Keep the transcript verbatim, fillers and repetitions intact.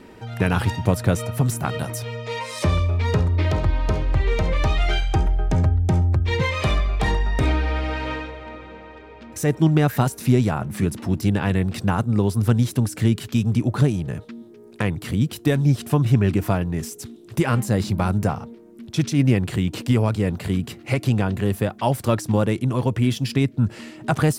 der Nachrichtenpodcast vom Standard. Seit nunmehr fast vier Jahren führt Putin einen gnadenlosen Vernichtungskrieg gegen die Ukraine. Ein Krieg, der nicht vom Himmel gefallen ist. Die Anzeichen waren da. Tschetschenienkrieg, Georgienkrieg, Hackingangriffe, Auftragsmorde in europäischen Städten, Erpressung